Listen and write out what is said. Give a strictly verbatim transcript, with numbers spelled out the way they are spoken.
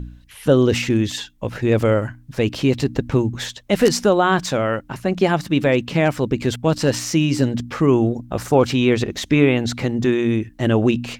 fill the shoes of whoever vacated the post. If it's the latter, I think you have to be very careful, because what a seasoned pro of forty years experience can do in a week